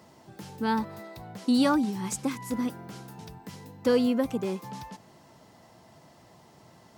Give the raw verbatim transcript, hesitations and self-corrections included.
はいよいよ明日発売というわけで